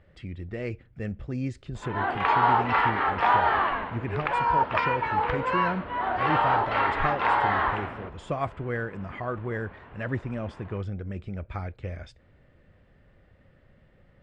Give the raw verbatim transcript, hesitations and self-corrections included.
to you today, then please consider contributing to our show. You can help support the show through Patreon. Every five dollars helps to pay for the software and the hardware and everything else that goes into making a podcast.